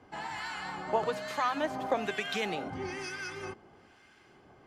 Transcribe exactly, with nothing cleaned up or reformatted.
What was promised from the beginning